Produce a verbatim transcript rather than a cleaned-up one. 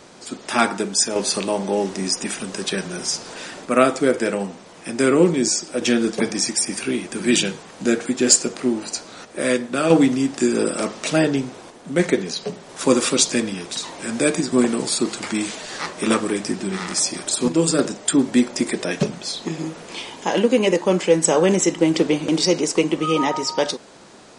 to tag themselves along all these different agendas. Bharat, we have their own. And their own is Agenda twenty sixty-three, the vision that we just approved. And now we need a, a planning mechanism for the first ten years. And that is going also to be elaborated during this year. So those are the two big ticket items. Mm-hmm. Uh, looking at the conference, uh, when is it going to be? And you said it's going to be here in Addis Ababa.